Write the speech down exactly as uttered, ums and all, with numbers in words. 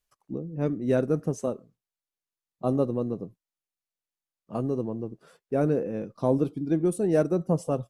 Hem yerden tasar anladım anladım. Anladım anladım. Yani e, kaldırıp indirebiliyorsan yerden tasarruf